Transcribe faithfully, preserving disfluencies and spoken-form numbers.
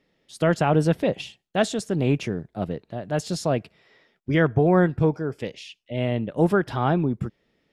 starts out as a fish. That's just the nature of it. That, that's just like, we are born poker fish. And over time, we